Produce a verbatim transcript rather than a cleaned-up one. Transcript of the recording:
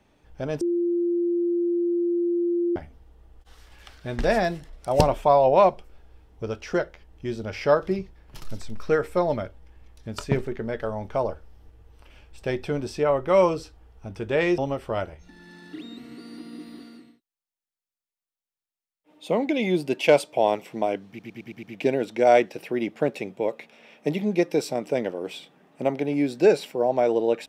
and then and then I want to follow up with a trick using a Sharpie and some clear filament and see if we can make our own color. Stay tuned to see how it goes on today's Filament Friday. So I'm going to use the chess pawn from my Beginner's Guide to three D Printing book, and you can get this on Thingiverse. And I'm going to use this for all my little experiments.